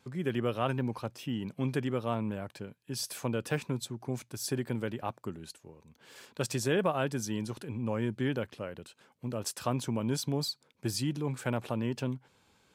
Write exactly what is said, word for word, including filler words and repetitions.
Die der liberalen Demokratien und der liberalen Märkte ist von der Techno-Zukunft des Silicon Valley abgelöst worden, das dieselbe alte Sehnsucht in neue Bilder kleidet und als Transhumanismus, Besiedlung ferner Planeten